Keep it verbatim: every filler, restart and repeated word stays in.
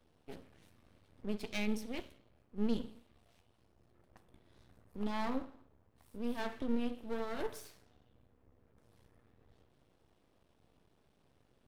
which ends with me. Now we have to make words